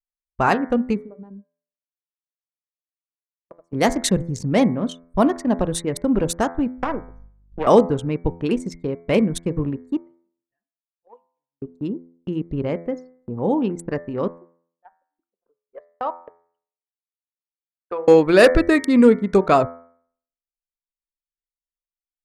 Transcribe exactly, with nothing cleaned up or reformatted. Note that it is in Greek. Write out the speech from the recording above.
Πάλι τον τύφλωναν. Ο βασιλιάς εξοργισμένος φώναξε να παρουσιαστούν μπροστά του οι πάλτες, που όντως με υποκλίσεις και επένους και δουλικοί εκεί οι υπηρέτες και όλοι οι στρατιώτες. Το βλέπετε εκείνο εκεί το κάφι?